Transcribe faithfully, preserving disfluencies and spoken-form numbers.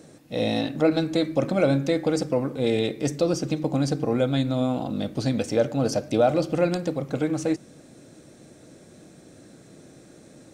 Eh, realmente, ¿por qué me la aventé con ese eh, es todo este tiempo con ese problema y no me puse a investigar cómo desactivarlos? Pues realmente porque el Reign of Sight